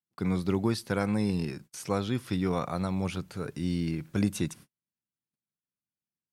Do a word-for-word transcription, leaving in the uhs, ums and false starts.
но с другой стороны, сложив ее, она может и полететь.